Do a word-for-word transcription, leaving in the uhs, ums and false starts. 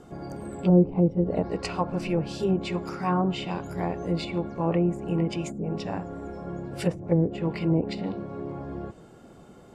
Located at the top of your head, your crown chakra is your body's energy center for spiritual connection.